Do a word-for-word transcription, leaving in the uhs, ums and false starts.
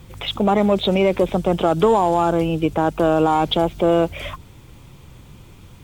Și cu mare mulțumire că sunt pentru a doua oară invitată la această